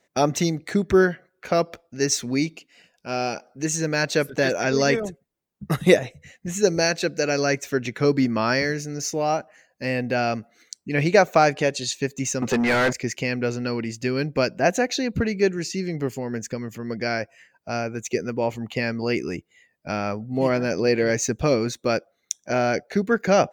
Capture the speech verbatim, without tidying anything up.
I'm Team Cooper Kupp this week. Uh, this is a matchup that I liked. Yeah, this is a matchup that I liked for Jakobi Meyers in the slot. And, um, you know, he got five catches, fifty-something yards because Cam doesn't know what he's doing. But that's actually a pretty good receiving performance coming from a guy uh, that's getting the ball from Cam lately. Uh, more on that later, I suppose. But uh, Cooper Kupp,